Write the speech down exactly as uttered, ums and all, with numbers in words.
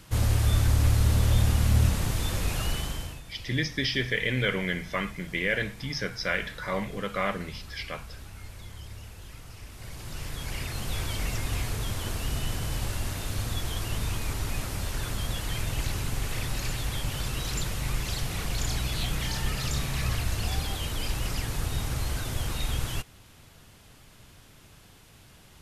Stilistische Veränderungen fanden während dieser Zeit kaum oder gar nicht statt.